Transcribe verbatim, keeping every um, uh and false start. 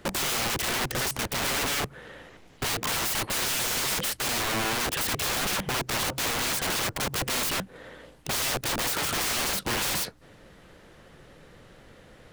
mucha gente le está quedando eh, con la seguridad de muchos, muchos equipos, muy poca pobreza en la competencia, y pues esos son los